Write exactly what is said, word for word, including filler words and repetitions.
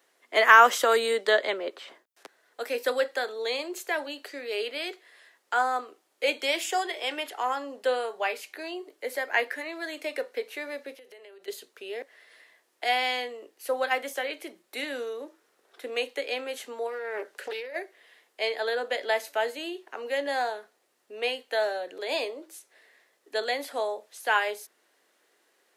and I'll show you the image. Okay, so with the lens that we created, um, it did show the image on the white screen, except I couldn't really take a picture of it because then it would disappear. And so what I decided to do to make the image more clear and a little bit less fuzzy, I'm gonna make the lens, the lens hole size